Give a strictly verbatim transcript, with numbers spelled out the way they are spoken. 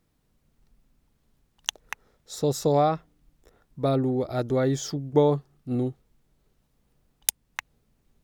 Sosoa balu aduai sugbo nu.